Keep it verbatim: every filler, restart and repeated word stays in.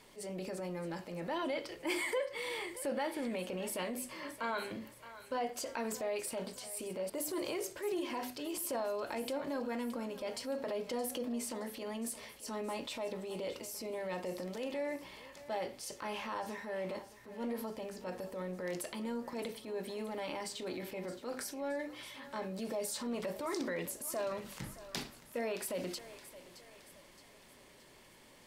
And because I know nothing about it, so that doesn't make any sense. Um, but I was very excited to see this. This one is pretty hefty, so I don't know when I'm going to get to it, but it does give me summer feelings, so I might try to read it sooner rather than later. But I have heard wonderful things about The Thornbirds. I know quite a few of you, when I asked you what your favorite books were, um, you guys told me The Thornbirds, so very excited to